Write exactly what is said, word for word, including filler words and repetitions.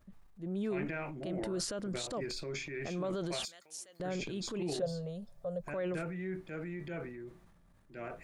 The mule came to a sudden stop, and Mother De Smet sat down equally suddenly on the coil of... w w w dot